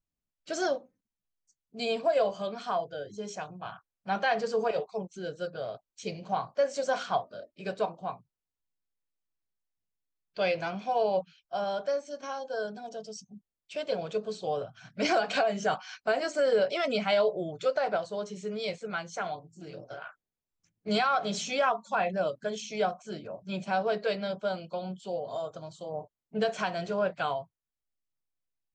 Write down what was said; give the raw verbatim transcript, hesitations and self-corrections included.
就是你会有很好的一些想法，然后当然就是会有控制的这个情况，但是就是好的一个状况。对，然后呃，但是它的那个叫做什么缺点我就不说了，没有啦，开玩笑。反正就是因为你还有五，就代表说其实你也是蛮向往自由的啦。你要你需要快乐跟需要自由，你才会对那份工作呃怎么说，你的产能就会高。